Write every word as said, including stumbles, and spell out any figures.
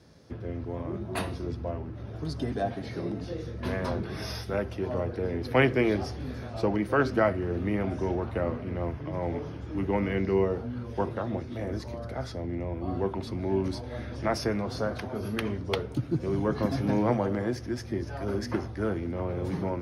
Thing going on going to this bye week. What does Gabe Akers show you? Man, that kid right there. The funny thing is, so when he first got here, me and him would go work out, you know. Um, we go in the indoor work out. I'm like, man, this kid's got something, you know. We work on some moves. Not saying no sacks because of me, but you know, we work on some moves. I'm like, man, this this kid's good. This kid's good, you know. And we going